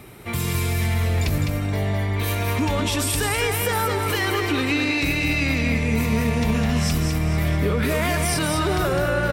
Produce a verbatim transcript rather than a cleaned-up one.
Won't you say something, please? Your head's so hurt.